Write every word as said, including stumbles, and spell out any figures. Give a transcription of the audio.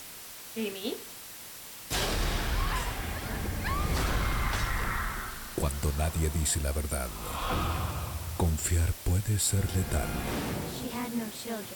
Amy. Cuando nadie dice la verdad, confiar puede ser letal. She had no children.